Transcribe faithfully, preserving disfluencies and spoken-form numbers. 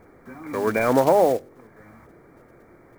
So we're down the hole.